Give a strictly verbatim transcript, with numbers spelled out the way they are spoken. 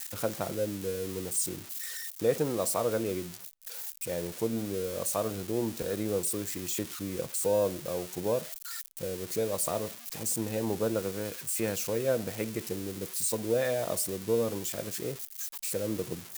دخلت على المنافسين لقيت ان الاسعار غاليه جدا. يعني كل اسعار الهدوم تقريبا صيفي شتوي اطفال او كبار، آه، بتلاقي الاسعار تحس ان هي مبالغ فيها شويه بحجه ان الاقتصاد واقع، اصل الدولار مش عارف ايه الكلام ده كله.